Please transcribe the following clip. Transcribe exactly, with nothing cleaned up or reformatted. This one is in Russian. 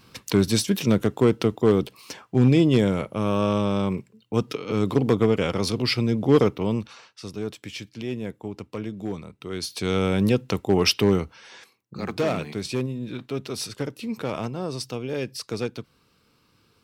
То есть, действительно, какое-то такое вот уныние. а, Вот, э, грубо говоря, разрушенный город, он создает впечатление какого-то полигона. То есть, э, нет такого, что... Да, то Картонный. есть, я не... то эта с- картинка, она заставляет сказать